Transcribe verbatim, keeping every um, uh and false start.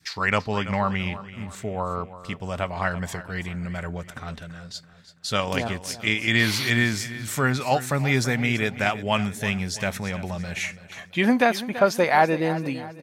Trade Up will ignore me for people that have a higher mythic rating, no matter what the content is. So like yeah. it's it, it is it is for as alt friendly as they made it, that one thing is definitely a blemish. Do you think that's because they added in the